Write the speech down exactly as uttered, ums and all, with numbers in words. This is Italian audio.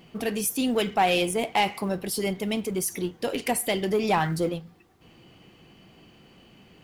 contraddistingue il paese è, come precedentemente descritto, il Castello degli Angeli.